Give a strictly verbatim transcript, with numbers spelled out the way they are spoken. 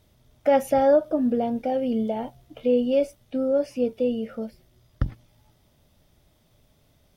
Casado con Blanca Vilá Reyes, tuvo siete hijos.